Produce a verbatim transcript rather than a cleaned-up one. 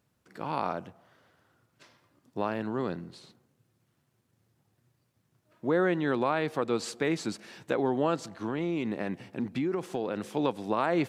God lie in ruins? Where in your life are those spaces that were once green and, and beautiful and full of life